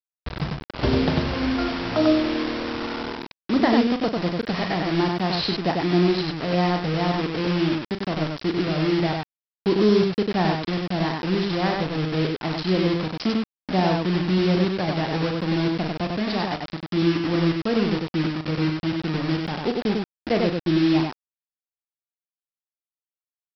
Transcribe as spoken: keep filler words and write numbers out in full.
Mutane takwas da suka hada da mata shida namiji daya da yaro ɗaya ne suka rasu yayin da hudu suka ƙetara rijiya da daidai a jiya lokacin da gulbi ya rutsa da wata motar fasinja a cikin wani kwari da ke da nisan kilomita uku daga Kimiya.